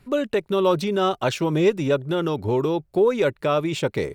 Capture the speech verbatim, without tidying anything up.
Apple ટેકનોલોજીના અશ્વમેધ યજ્ઞનો ઘોડો કોઇ અટકાવી શકે?